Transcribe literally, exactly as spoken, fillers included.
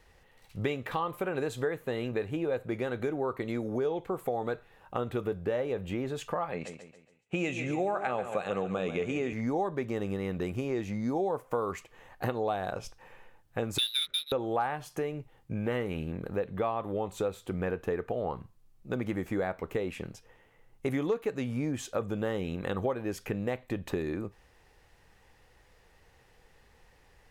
Being confident of this very thing, that He who hath begun a good work in you will perform it until the day of Jesus Christ. He is your Alpha and Omega. He is your beginning and ending. He is your first and last. And so the lasting name that God wants us to meditate upon. Let me give you a few applications. If you look at the use of the name and what it is connected to,